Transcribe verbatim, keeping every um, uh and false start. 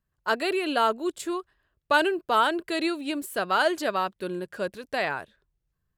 اگر یہِ لاگوٗ چھُ، پنُن پان کٔرِو یِم سوال جواب تُلنہٕ خٲطرٕ تیار۔